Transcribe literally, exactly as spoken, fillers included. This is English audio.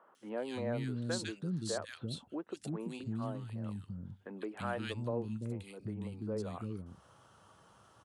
The young man descended the steps with the queen behind him, and behind them both came the demon Zadok.